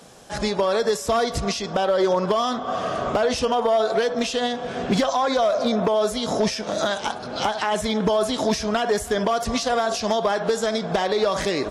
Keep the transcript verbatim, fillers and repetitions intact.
وقتی وارد سایت میشید برای عنوان، برای شما وارد میشه میگه آیا این بازی خوش... از این بازی خشونت استنباط میشود؟ شما باید بزنید بله یا خیر.